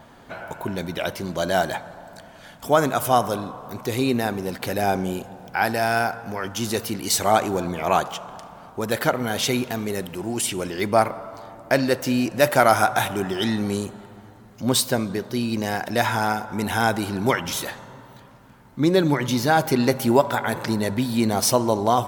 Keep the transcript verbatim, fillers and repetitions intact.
وكل بدعة ضلالة. إخواني الأفاضل، انتهينا من الكلام على معجزة الإسراء والمعراج، وذكرنا شيئا من الدروس والعبر التي ذكرها أهل العلم مستنبطين لها من هذه المعجزة. من المعجزات التي وقعت لنبينا صلى الله